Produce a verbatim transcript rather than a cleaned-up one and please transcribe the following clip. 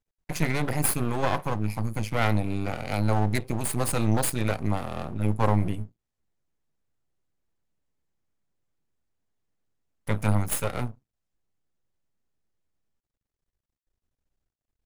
الاكشن الاجنبي بحس ان هو اقرب للحقيقه شويه عن ال... يعني لو جيت تبص مثلا المصري، لا ما لا يقارن بيه. كابتن احمد السقا.